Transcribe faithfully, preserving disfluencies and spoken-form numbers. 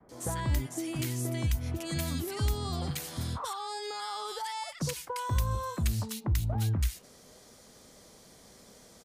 Anxiety's thinking of you. Oh no, that you go.